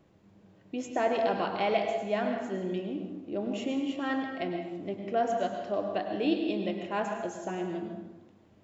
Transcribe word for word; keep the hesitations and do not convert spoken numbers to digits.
We studied about Alex Yam Ziming, Yong Shun Chuan, and Nicholas Burton Buckley in the class assignment.